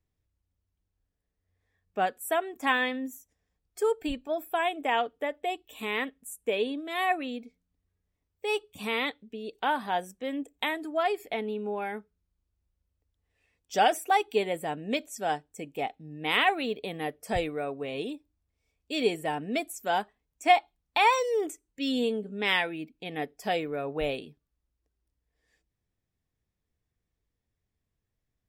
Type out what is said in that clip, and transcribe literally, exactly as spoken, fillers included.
But sometimes two people find out that they can't stay married. They can't be a husband and wife anymore. Just like it is a mitzvah to get married in a Torah way, it is a mitzvah to end being married in a Torah way.